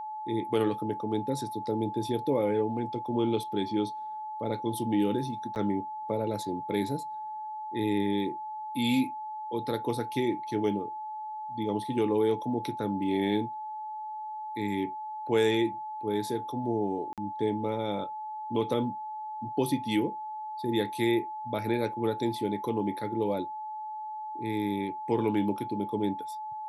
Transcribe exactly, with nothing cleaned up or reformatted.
Eh, bueno, lo que me comentas es totalmente cierto, va a haber aumento como en los precios para consumidores y que también para las empresas. Eh, y otra cosa que, que, bueno, digamos que yo lo veo como que también eh, puede, puede ser como un tema no tan positivo, sería que va a generar como una tensión económica global, eh, por lo mismo que tú me comentas.